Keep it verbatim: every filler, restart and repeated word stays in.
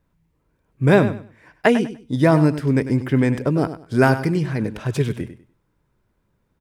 ꯃꯦꯝ, ꯑꯩ ꯌꯥꯝꯅ ꯊꯨꯅ ꯏꯟꯀ꯭ꯔꯤꯃꯦꯟꯠ ꯑꯃ ꯂꯥꯛꯀꯅꯤ ꯍꯥꯏꯅ ꯊꯥꯖꯔꯨꯗꯦ!